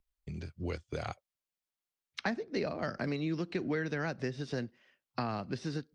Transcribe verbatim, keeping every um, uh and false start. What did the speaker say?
with that. I think they are. I mean, you look at where they're at. This is an uh, this is a